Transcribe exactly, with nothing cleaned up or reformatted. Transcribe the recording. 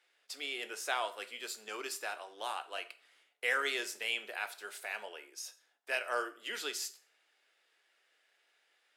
to me in the South, like you just notice that a lot, like areas named after families that are usually st-